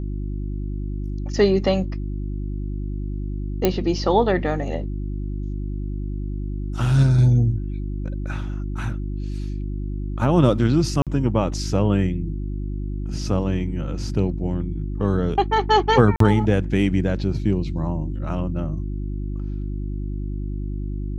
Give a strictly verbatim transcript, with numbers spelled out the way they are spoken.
So you think they should be sold or donated? Uh, I, I don't know. There's just something about selling selling a stillborn or a or a brain dead baby that just feels wrong. I don't know.